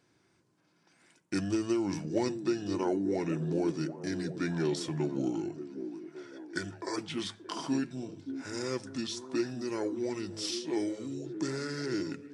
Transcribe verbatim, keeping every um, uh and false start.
And then there was one thing that I wanted more than anything else in the world. And I just couldn't have this thing that I wanted so bad.